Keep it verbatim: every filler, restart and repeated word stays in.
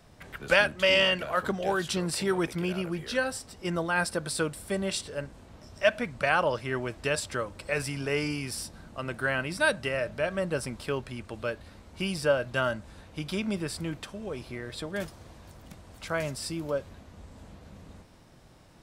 Batman Arkham Origins here with Meaty. We just, in the last episode, finished an epic battle here with Deathstroke as he lays on the ground. He's not dead. Batman doesn't kill people, but he's uh, done. He gave me this new toy here, so we're going to try and see what